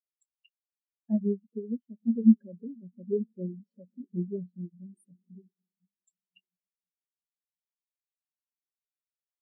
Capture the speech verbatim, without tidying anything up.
Hariho ebitabo bishatu by'omukade hariho ebitabo bishatu ebi bashangire omu sefuriya.